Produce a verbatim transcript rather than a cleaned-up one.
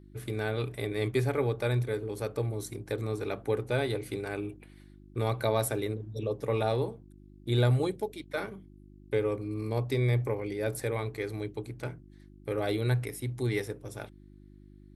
Al final en- empieza a rebotar entre los átomos internos de la puerta y al final no acaba saliendo del otro lado. Y la muy poquita, pero no tiene probabilidad cero, aunque es muy poquita, pero hay una que sí pudiese pasar.